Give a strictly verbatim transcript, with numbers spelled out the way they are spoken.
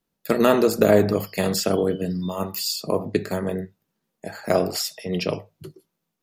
Fernandez died of cancer within months of becoming a Hells Angel.